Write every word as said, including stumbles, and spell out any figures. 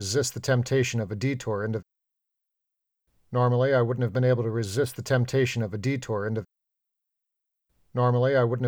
resist the temptation of a detour into Normally, I wouldn't have been able to resist the temptation of a detour into Normally, I wouldn't have